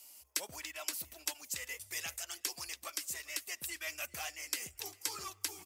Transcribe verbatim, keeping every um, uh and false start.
Wabudida musupungo muchede. Pela kanon tumune pa michene. Tetsi benga kanene. Ukuluku.